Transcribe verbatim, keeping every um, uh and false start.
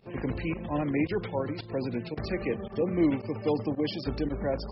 to compete on a major party's presidential ticket. The move fulfills the wishes of Democrats